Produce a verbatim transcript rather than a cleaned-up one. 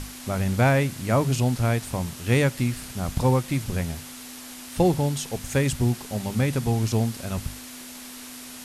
waarin wij jouw gezondheid van reactief naar proactief brengen. Volg ons op Facebook onder Metabol Gezond en op